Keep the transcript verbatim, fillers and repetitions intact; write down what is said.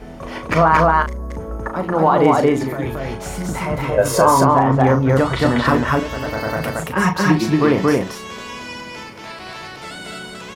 Glad. I don't know what it is. It's very synth-heavy songs and your production and how absolutely brilliant.